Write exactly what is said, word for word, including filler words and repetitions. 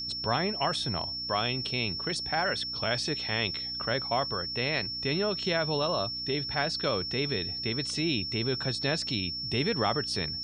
It's Brian Arsenault, Brian King, Chris Paris, Classic Hank, Craig Harper, Dan, Daniel Chiavolella, Dave Pasco, David, David C., David Kuznetsky, David Robertson,